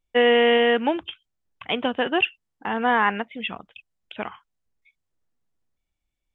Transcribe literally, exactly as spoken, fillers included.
أه ممكن. انت هتقدر؟ انا عن نفسي مش هقدر بصراحة.